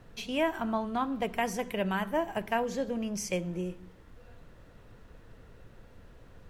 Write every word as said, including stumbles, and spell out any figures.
Coneixia amb el nom de casa cremada a causa d'un incendi.